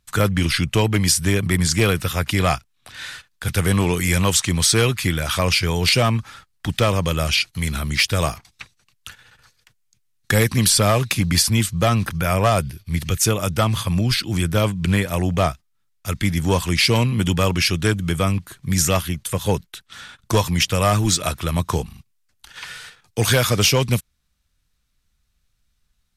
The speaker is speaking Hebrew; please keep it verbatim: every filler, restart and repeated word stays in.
הופקד ברשותו במסגרת החקירה. כתבנו ינובסקי מוסר כי לאחר שהורשם פוטר הבלש מן המשטרה. כעת נמסר כי בסניף בנק בערד מתבצר אדם חמוש ובידיו בני ערובה. על פי דיווח ראשון מדובר בשודד בבנק מזרחי טפחות. כוח משטרה הוזעק למקום. עורכי החדשות